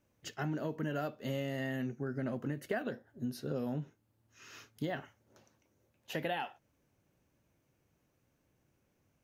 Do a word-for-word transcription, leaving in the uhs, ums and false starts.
I'm going to open it up and we're going to open it together. And so, yeah, check it out.